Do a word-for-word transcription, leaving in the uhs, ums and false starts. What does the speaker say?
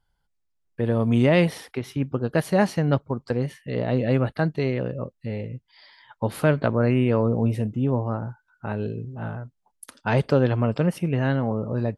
Pero mi idea es que sí, porque acá se hacen dos por tres, eh, hay, hay bastante eh, oferta por ahí o, o incentivos a, al- a, a esto de las maratones, sí les dan, o, o de la